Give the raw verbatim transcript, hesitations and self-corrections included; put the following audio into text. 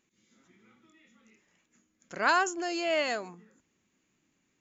празднуем